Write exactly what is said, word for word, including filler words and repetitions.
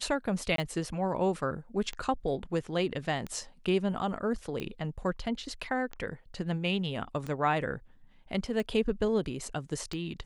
Circumstances, moreover, which coupled with late events, gave an unearthly and portentous character to the mania of the rider, and to the capabilities of the steed.